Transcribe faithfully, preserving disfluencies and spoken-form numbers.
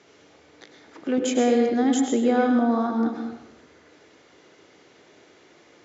включай знаешь что я моана